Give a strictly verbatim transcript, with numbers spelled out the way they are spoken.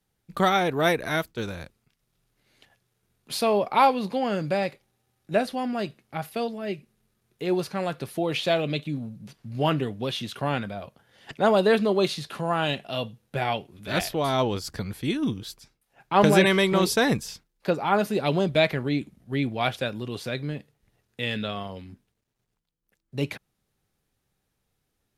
He cried right after that. So I was going back. That's why I'm like, I felt like it was kind of like the foreshadow to make you wonder what she's crying about. And I'm like, there's no way she's crying about that. That's why I was confused. Because like, it didn't make no sense. Because honestly, I went back and re re-watched that little segment, and um, they